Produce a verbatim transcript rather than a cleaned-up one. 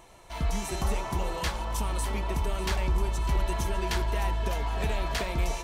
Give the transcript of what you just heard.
Use a dick blower, trying to speak the done language, but the drilly with that though, it ain't banging.